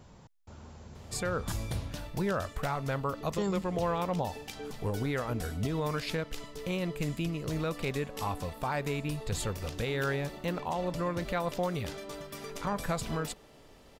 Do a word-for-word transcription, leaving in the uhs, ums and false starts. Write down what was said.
Sir, we are a proud member of the Livermore Auto Mall, where we are under new ownership and conveniently located off of five eighty to serve the Bay Area and all of Northern California. Our customers